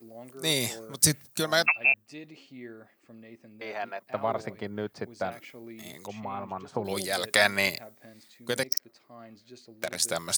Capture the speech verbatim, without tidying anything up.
longer. Niin, mutta sitten kyllä mä... Eihän, että varsinkin nyt sitten niin kun maailman sulun jälkeen, niin kuitenkin tämmöistä